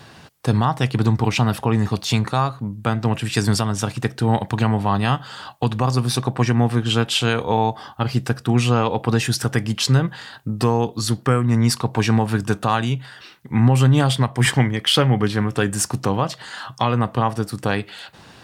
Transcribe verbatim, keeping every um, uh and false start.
Tematy, jakie będą poruszane w kolejnych odcinkach, będą oczywiście związane z architekturą oprogramowania, od bardzo wysokopoziomowych rzeczy o architekturze, o podejściu strategicznym, do zupełnie niskopoziomowych detali. Może nie aż na poziomie krzemu będziemy tutaj dyskutować, ale naprawdę tutaj